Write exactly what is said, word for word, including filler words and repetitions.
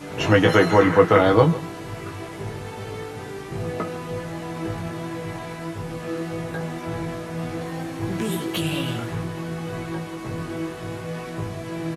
Έχουμε και το υπόλοιπο τώρα εδώ.